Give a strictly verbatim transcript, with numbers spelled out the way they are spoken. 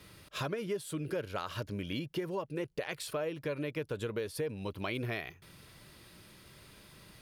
ہمیں یہ سن کر راحت ملی کہ وہ اپنے ٹیکس فائل کرنے کے تجربے سے مطمئن ہیں۔